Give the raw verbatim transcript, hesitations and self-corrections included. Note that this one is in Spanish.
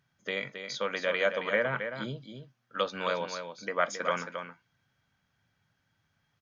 de Solidaridad Obrera y Los Nuevos de Barcelona.